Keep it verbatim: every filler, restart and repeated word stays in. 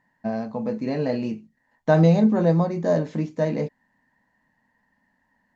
a competir en la elite. También el problema ahorita del freestyle es